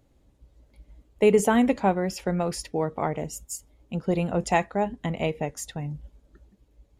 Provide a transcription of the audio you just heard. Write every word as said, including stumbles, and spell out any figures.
They designed the covers for most Warp artists, including Autechre and Aphex Twin.